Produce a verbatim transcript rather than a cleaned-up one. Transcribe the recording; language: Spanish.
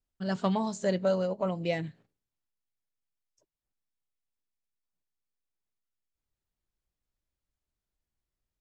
Con la famosa arepa de huevo colombiana.